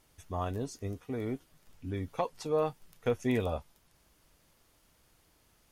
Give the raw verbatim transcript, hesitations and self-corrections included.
Minors include Leucoptera coffeela.